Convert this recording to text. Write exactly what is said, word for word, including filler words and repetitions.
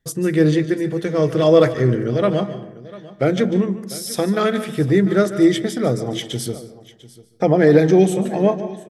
aslında geleceklerini ipotek altına alarak evleniyorlar ama bence bunun seninle aynı fikirdeyim. Biraz değişmesi lazım açıkçası. Tamam eğlence olsun ama